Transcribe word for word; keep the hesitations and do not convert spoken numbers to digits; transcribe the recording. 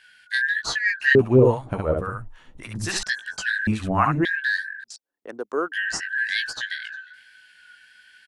Goodwill, however, existed to these wandering and the birds